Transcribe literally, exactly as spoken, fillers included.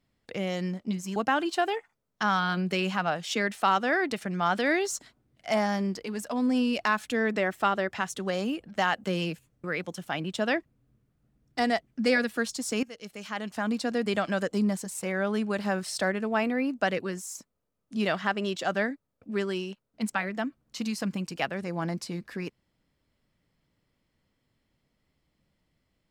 in New Zealand about each other. Um, they have a shared father, different mothers. And it was only after their father passed away that they were able to find each other. And they are the first to say that if they hadn't found each other, they don't know that they necessarily would have started a winery, but it was, you know, having each other really inspired them to do something together. They wanted to create